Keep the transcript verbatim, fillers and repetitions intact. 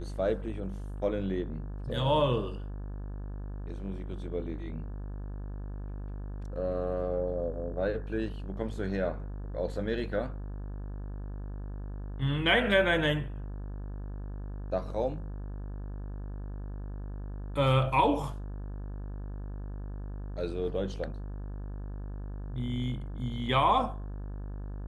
Du bist weiblich und voll im Leben. So. Jawohl. Jetzt muss ich kurz überlegen. Äh, weiblich, wo kommst du her? Aus Amerika? Nein, nein, nein, nein. Dachraum? Äh, auch? Also Deutschland. Ja.